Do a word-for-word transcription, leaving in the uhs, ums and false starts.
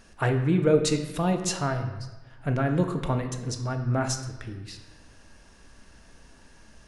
I rewrote it five times, and I look upon it as my masterpiece.